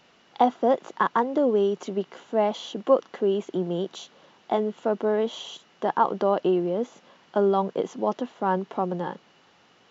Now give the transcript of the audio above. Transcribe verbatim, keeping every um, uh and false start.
efforts are under way to refresh Boat Quay's image and refurbish the outdoor areas along its waterfront promenade